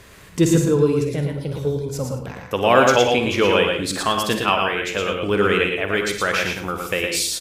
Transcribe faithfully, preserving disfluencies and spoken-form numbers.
disabilities and, and holding someone back. The large hulking joy whose constant outrage had obliterated every expression from her face